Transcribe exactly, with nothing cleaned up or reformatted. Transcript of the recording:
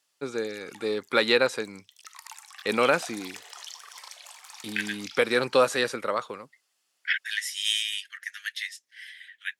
De, de playeras en, en horas y, y perdieron todas ellas el trabajo, ¿no? Ándale, sí, porque no manches. Re-